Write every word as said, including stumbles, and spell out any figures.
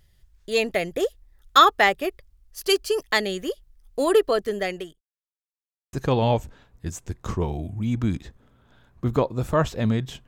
ఏంటంటే ఆ packet stitching అనేది ఊడిపోతుందండి. Off is the Crow reboot. We've got the first image